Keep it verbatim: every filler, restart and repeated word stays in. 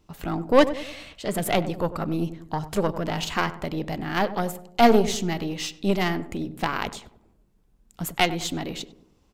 a frankót, és ez az egyik ok, ami a trollkodás hátterében áll, az elismerés iránti vágy. Az elismerés